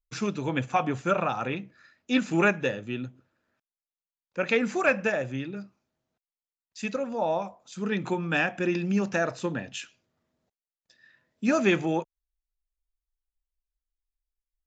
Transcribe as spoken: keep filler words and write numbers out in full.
conosciuto come Fabio Ferrari, il Furet Devil. Perché il Furet Devil si trovò sul ring con me per il mio terzo match. Io avevo